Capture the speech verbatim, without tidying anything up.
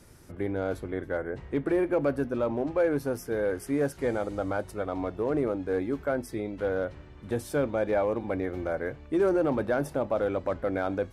அப்படின்னு சொல்லியிருக்காரு. இப்படி இருக்க பட்சத்துல மும்பை விசஸ் சிஎஸ்கே நடந்த மேட்ச்ல நம்ம தோனி வந்து யூ கேன் சீ இந்த ஜெஸ்டர் மாதிரி அவரும் பண்ணியிருந்தாரு. இது வந்து நம்ம ஜான்சனா பார்வையில பட்டோன்னே அந்த